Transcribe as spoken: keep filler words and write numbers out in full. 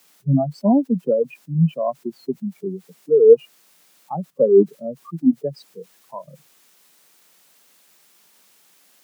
When I saw the judge finish off his signature with a flourish, I played a pretty desperate card.